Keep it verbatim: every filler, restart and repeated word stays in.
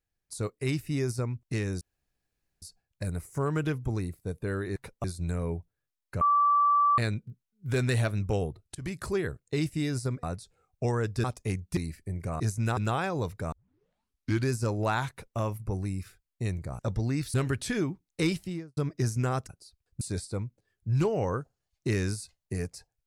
So atheism is an affirmative belief that there is no God. And then they have in bold, to be clear, atheism or a, not a belief in God is not denial of God. It is a lack of belief in God. A belief. Number two, atheism is not a system, nor is it